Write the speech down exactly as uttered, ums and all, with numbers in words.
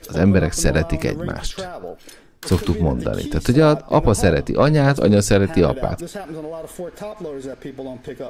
Az emberek szeretik egymást. Szoktuk mondani. Tehát, hogy az apa szereti anyát, anya szereti apát.